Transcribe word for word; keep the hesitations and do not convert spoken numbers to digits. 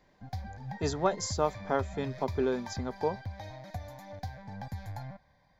Is White Soft Paraffin popular in Singapore?